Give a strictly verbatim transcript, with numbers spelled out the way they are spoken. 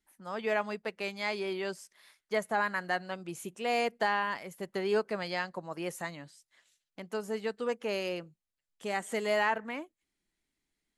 ¿no? Yo era muy pequeña y ellos ya estaban andando en bicicleta, este, te digo que me llevan como diez años. Entonces yo tuve que, que acelerarme